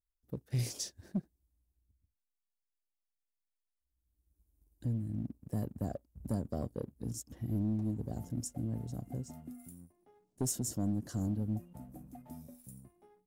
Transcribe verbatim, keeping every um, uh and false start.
But paint. And then that, that, that velvet is hanging near the bathrooms in the writer's office. This was fun, the condom.